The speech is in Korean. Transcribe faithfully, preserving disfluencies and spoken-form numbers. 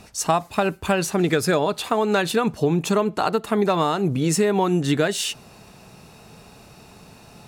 사팔팔삼님께서요. 창원 날씨는 봄처럼 따뜻합니다만 미세먼지가 시...